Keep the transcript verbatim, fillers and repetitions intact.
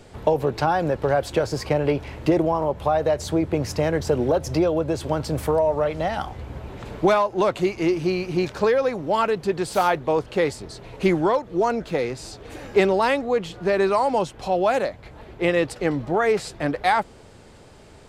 over time that perhaps Justice Kennedy did want to apply that sweeping standard, said, let's deal with this once and for all right now? Well, look, he, he, he clearly wanted to decide both cases. He wrote one case in language that is almost poetic in its embrace and affirmation